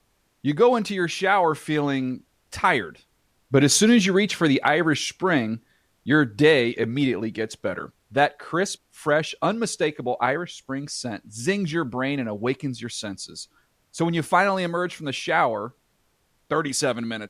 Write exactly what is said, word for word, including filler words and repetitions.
You go into your shower feeling tired, but as soon as you reach for the Irish Spring, your day immediately gets better. That crisp, fresh, unmistakable Irish Spring scent zings your brain and awakens your senses. So when you finally emerge from the shower thirty-seven minutes